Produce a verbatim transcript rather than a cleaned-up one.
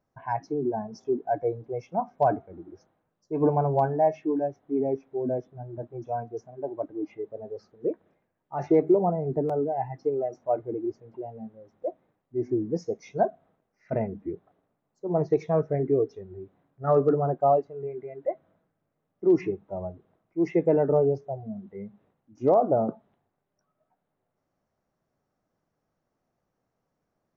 Hatching glance to at inclination of forty five degrees. So ఇప్పుడు మనం one dash two dash three dash four dash అందరినీ join చేసామంటే ఒక particular shape అనేది వస్తుంది. ఆ షేప్లో మనం ఇంటర్నల్గా hatching lines forty five degrees incline line వేస్తే this is the sectional front view. So మన సెక్షనల్ ఫ్రంట్ వ్యూ వచ్చింది. నా ఇప్పుడు మనకు కావాల్సింది ఏంటి అంటే ట్రూ షేప్ కావాలి. ట్రూ షేప్ ఎలా డ్రా చేస్తాము అంటే డ్రా ద